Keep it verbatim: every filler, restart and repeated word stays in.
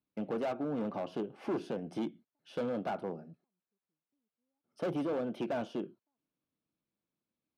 国家公务员考试复审及申论大作文。这题作文的题干是